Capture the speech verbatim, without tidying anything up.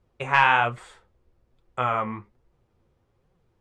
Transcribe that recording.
have um,